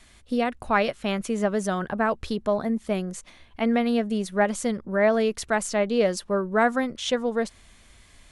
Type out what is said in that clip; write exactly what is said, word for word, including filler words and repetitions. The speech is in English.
He had quiet fancies of his own about people and things, and many of these reticent, rarely expressed ideas were reverent, chivalrous.